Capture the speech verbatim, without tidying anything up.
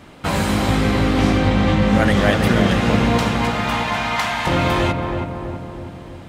Running right through it.